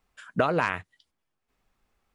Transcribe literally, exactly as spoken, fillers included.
đó là